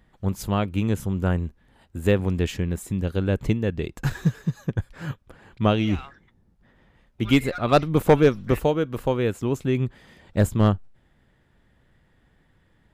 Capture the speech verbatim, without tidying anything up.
Und zwar ging es um dein sehr wunderschönes Cinderella-Tinder-Date. Marie, ja. Wie geht's? Ja, warte, bevor wir, bevor wir, bevor wir jetzt loslegen, erstmal